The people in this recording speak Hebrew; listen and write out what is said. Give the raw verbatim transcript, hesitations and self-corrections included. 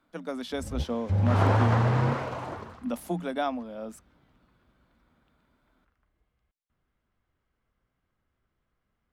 של כזה שש עשרה שעות, משהו כאילו דפוק לגמרי, אז...